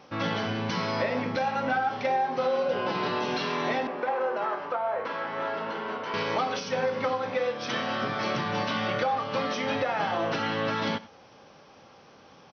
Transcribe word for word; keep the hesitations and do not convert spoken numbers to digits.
And you better not gamble, and you better not fight. When the sheriff gonna get you, he gonna put you down.